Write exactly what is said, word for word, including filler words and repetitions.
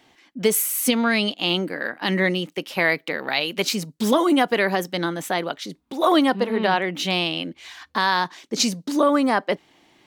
this simmering anger underneath the character, right? That she's blowing up at her husband on the sidewalk. She's blowing up mm. at her daughter, Jane. Uh, that she's blowing up at